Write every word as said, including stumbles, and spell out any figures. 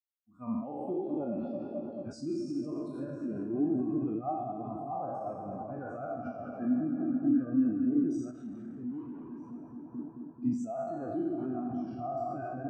Programm aufgibt oder nicht. Es müssten jedoch zuerst Dialoge sowie Beratungen auf Arbeitsseiten beider Seiten stattfinden, die für eine ergebnisreiche Entwicklung notwendig sind. Dies sagte der südkoreanische Staatspräsident